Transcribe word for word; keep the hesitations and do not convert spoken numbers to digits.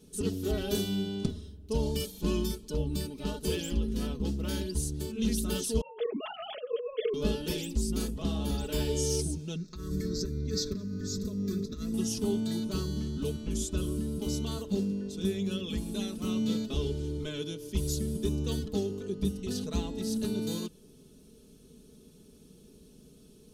Toffe Tom gaat heel graag op reis. Liefst naar school, wel eens naar Parijs. Schoenen aan, zet je schrap, stappend naar de school toe gaan. Loop nu snel, pas maar op, twingeling, daar gaat de bel. Met de fiets, dit kan ook, dit is gratis en voor